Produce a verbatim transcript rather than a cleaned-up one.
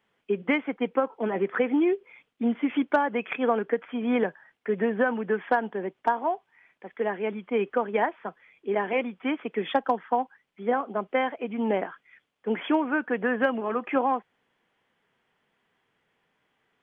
Et dès cette époque, on avait prévenu, il ne suffit pas d'écrire dans le Code civil que deux hommes ou deux femmes peuvent être parents, parce que la réalité est coriace, et la réalité, c'est que chaque enfant vient d'un père et d'une mère. Donc si on veut que deux hommes, ou en l'occurrence